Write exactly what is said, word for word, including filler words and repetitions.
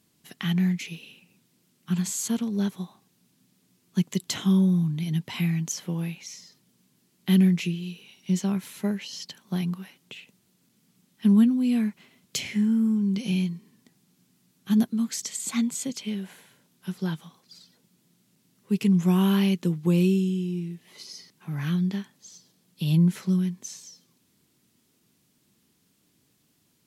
of energy on a subtle level, like the tone in a parent's voice. Energy is our first language. And when we are tuned in on the most sensitive of levels, we can ride the waves around us, influence,